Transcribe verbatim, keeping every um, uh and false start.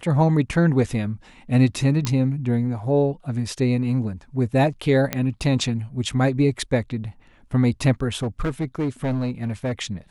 Home returned with him and attended him during the whole of his stay in England, with that care and attention which might be expected from a temper so perfectly friendly and affectionate.